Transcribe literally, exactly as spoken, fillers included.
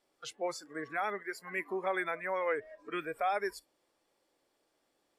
naš posjet Ližnjanu gdje smo mi kuhali na njoj rudetadec.